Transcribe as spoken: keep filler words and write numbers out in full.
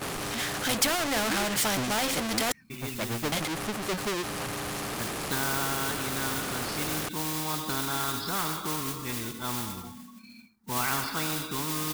I don't know how to find life in the desert. وعصيتم